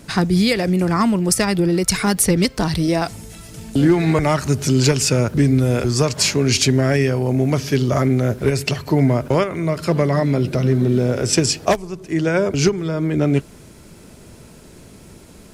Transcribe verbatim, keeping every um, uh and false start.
به الأمين العام والمساعد للاتحاد سامي الطاهري. اليوم انعقدت الجلسة بين وزارة الشؤون الاجتماعية وممثل عن رئاسة الحكومة والنقابة العامة للتعليم الأساسي، أفضت إلى جملة من النقاط